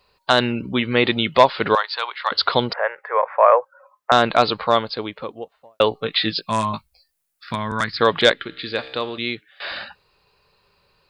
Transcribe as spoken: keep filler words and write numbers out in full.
and we've made a new buffered writer which writes content to our file, and as a parameter we put what file, which is our file writer object, which is F W.